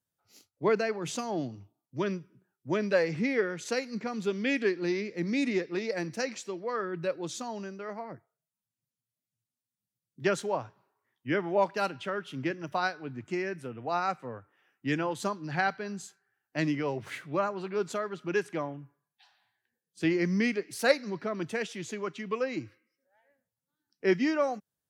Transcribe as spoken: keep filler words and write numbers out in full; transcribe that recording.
where they were sown. When, when they hear, Satan comes immediately, immediately and takes the word that was sown in their heart. Guess what? You ever walked out of church and get in a fight with the kids or the wife, or, you know, something happens and you go, well, that was a good service, but it's gone. See, immediately, Satan will come and test you, see what you believe. If you don't